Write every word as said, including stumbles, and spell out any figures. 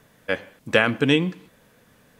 dampening,